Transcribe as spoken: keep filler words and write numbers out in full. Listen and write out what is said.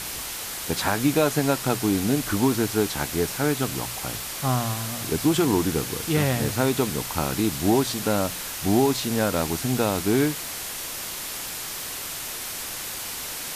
자기가 생각하고 있는 그곳에서의 자기의 사회적 역할, 아. 그러니까 소셜 롤이라고 하죠. 예. 네, 사회적 역할이 무엇이다, 무엇이냐라고 생각을